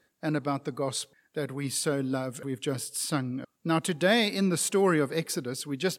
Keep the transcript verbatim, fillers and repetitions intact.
and about the gospel that we so love, we've just sung. Now today in the story of Exodus, we just